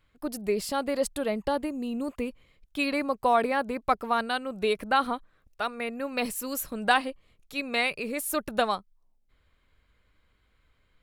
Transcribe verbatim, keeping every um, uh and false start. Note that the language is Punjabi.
ਕੁੱਝ ਦੇਸ਼ਾਂ ਦੇ ਰੈਸਟੋਰੈਂਟਾਂ ਦੇ ਮੀਨੂ 'ਤੇ ਕੀੜੇ ਮਕੌੜਿਆਂ ਦੇ ਪਕਵਾਨਾਂ ਨੂੰ ਦੇਖਦਾ ਹਾਂ ਤਾਂ ਮੈਨੂੰ ਮਹਿਸੂਸ ਹੁੰਦਾ ਹੈ ਕੀ ਮੈਂ ਇਹ ਸੁੱਟ ਦਵਾਂ